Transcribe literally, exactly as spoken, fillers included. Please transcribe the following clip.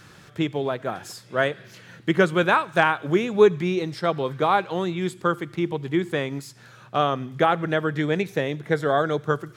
people like us, right? Because without that, we would be in trouble. If God only used perfect people to do things, um, God would never do anything because there are no perfect